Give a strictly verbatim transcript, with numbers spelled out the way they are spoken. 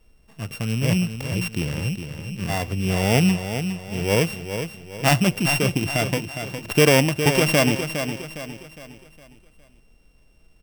A čo nemáme aj tie? A v ňom máme kyselý, v ktorom pokiaľ sa mi